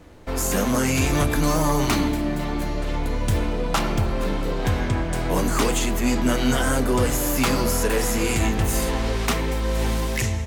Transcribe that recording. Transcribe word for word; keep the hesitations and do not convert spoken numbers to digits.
За моим окном он хочет, видно, наглость сил сразить.